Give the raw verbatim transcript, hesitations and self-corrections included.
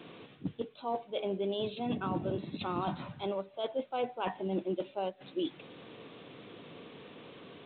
It topped the Indonesian albums chart and was certified platinum in the first week.